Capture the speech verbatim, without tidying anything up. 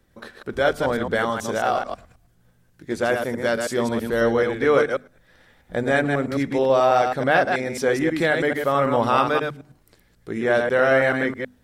but that's only to balance it out, because I think that's the only fair way to do it. And then when people uh, come at me and say, you can't make fun of Muhammad, but yet there I am making